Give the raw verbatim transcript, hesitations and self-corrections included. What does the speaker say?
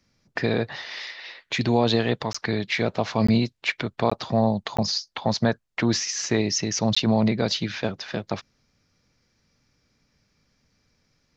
que tu dois gérer parce que tu as ta famille, tu peux pas tran- trans- transmettre tous ces, ces sentiments négatifs vers, vers ta